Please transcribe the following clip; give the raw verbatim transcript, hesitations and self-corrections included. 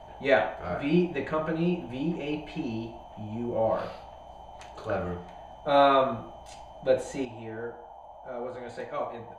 Yeah, right. V the company V A P U R. Clever. Um, let's see here. Uh, what was I going to say? Oh, and